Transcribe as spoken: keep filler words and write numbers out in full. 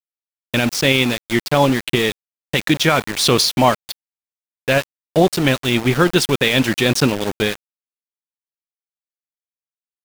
and I'm saying that you're telling your kid, hey, good job, you're so smart. That ultimately, we heard this with Andrew Jensen a little bit.